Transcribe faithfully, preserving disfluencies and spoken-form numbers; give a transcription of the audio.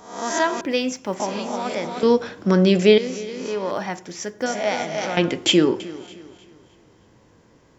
some planes performing more than two manoeuvres they will have to circle back and join the queue